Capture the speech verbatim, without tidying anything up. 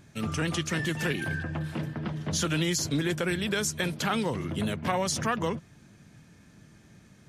In twenty twenty-three, Sudanese military leaders entangled in a power struggle